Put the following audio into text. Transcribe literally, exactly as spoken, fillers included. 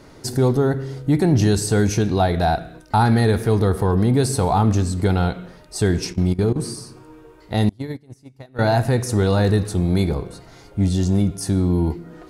this filter, you can just search it like that. I made a filter for Migos, so I'm just gonna search Migos. And here you can see camera effects related to Migos. You just need to